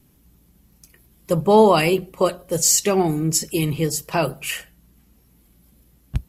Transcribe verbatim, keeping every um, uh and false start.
The boy put the stones in his pouch.